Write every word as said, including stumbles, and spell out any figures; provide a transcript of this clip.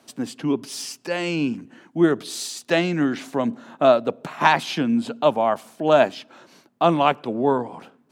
to abstain. We're abstainers from uh, the passions of our flesh, unlike the world.